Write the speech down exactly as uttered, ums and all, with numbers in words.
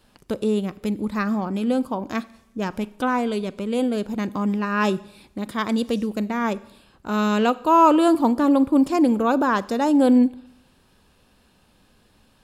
ตัวเองอ่ะเป็นอุทาหรณ์ในเรื่องของอ่ะอย่าไปใกล้เลยอย่าไปเล่นเลยพนันออนไลน์นะคะอันนี้ไปดูกันได้อ่าแล้วก็เรื่องของการลงทุนแค่หนึ่งร้อยบาทจะได้เงิน